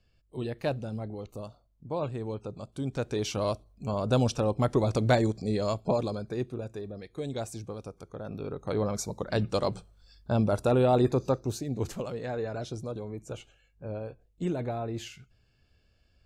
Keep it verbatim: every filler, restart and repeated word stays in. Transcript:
ugye kedden megvolt a balhé, volt a tüntetés, a, a demonstrálók megpróbáltak bejutni a parlament épületébe, még könyvgázt is bevetettek a rendőrök, ha jól emlékszem, akkor egy darab embert előállítottak, plusz indult valami eljárás, ez nagyon vicces, illegális